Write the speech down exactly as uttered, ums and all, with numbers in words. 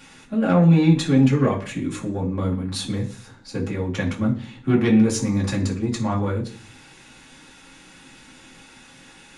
"Allow me to interrupt you for one moment, Smith," said the old gentleman, who had been listening attentively to my words.